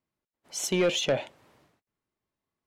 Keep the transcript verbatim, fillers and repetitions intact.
Siyirçe